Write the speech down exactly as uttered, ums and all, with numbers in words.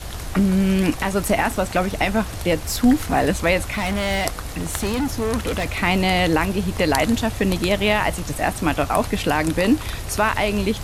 Also zuerst war es, glaube ich, einfach der Zufall. Es war jetzt keine Sehnsucht oder keine lang gehegte Leidenschaft für Nigeria, als ich das erste Mal dort aufgeschlagen bin. Es war eigentlich